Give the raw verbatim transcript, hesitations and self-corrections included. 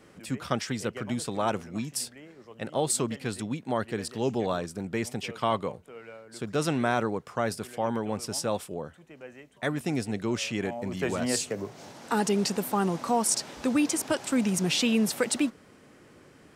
two countries that produce a lot of wheat, and also because the wheat market is globalized and based in Chicago. So it doesn't matter what price the farmer wants to sell for. Everything is negotiated in the U S. Adding to the final cost, the wheat is put through these machines for it to be